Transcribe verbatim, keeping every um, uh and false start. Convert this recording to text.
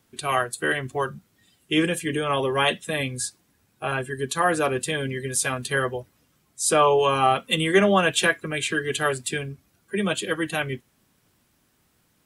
guitar. It's very important. Even if you're doing all the right things, uh, if your guitar is out of tune, you're going to sound terrible. So, uh, and you're going to want to check to make sure your guitar is in tune pretty much every time you